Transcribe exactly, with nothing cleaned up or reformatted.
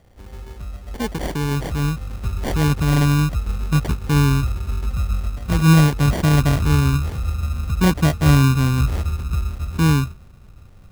Take it seriously. You're looking at me. Make it breathe. But you know what they say about you. Make that own, baby. Mm.